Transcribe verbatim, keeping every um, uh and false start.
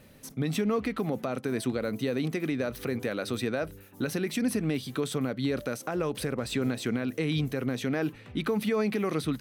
Mencionó que como parte de su garantía de integridad frente a la sociedad, las elecciones en México son abiertas a la observación nacional e internacional y confió en que los resultados